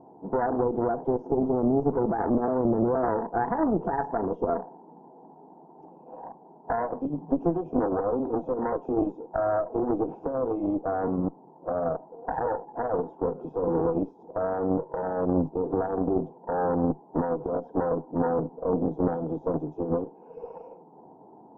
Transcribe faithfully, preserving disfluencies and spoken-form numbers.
Broadway director staging a musical about Marilyn Monroe. Uh, how are you cast on the show? Uh, the, the traditional way, in so much as uh, it was a fairly um, uh, high script, to say the least, um, and it landed on my desk. My, my agents and managers sent it to me.